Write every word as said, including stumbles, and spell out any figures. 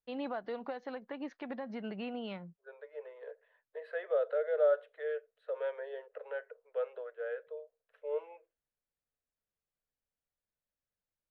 ही नहीं पाते, उनको ऐसा लगता है कि इसके बिना जिंदगी नहीं है। जिंदगी नहीं है। नहीं, सही बात है। अगर आज के समय में ये इंटरनेट बंद हो जाए तो फोन